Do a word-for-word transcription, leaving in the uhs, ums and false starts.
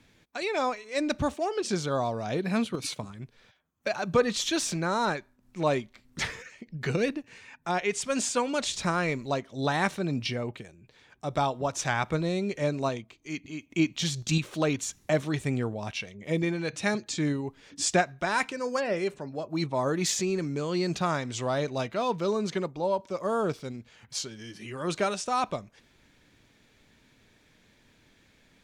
You know, and the performances are all right. Hemsworth's fine. But it's just not, like, good. Uh, it spends so much time, like, laughing and joking about what's happening, and like it, it it just deflates everything you're watching. And in an attempt to step back and away from what we've already seen a million times, right? Like, oh, villain's gonna blow up the earth and so the hero's got to stop him.